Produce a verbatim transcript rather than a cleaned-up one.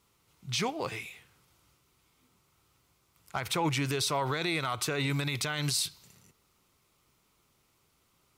joy. I've told you this already, and I'll tell you many times